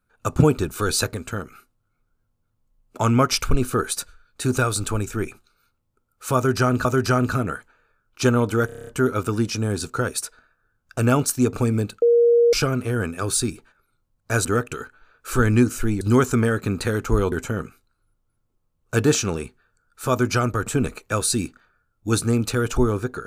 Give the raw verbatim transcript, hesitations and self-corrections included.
appointed for a second term. On March twenty-first, two thousand twenty-three, Father John, Father John Connor, General Director of the Legionaries of Christ, announced the appointment of Sean Aaron, L C, as Director for a new three-year North American territorial term. Additionally, Father John Bartunek, L C, was named Territorial Vicar